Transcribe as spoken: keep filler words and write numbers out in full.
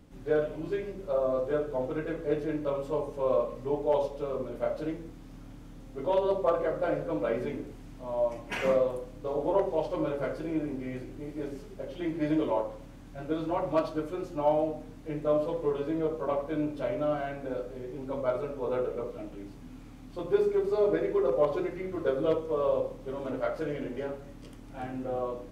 They are losing uh, their competitive edge in terms of uh, low-cost uh, manufacturing. Because of per capita income rising, uh, the, the overall cost of manufacturing is, is actually increasing a lot. And there is not much difference now in terms of producing a product in China and uh, in comparison to other developed countries. So this gives a very good opportunity to develop uh, you know, manufacturing in India. And uh,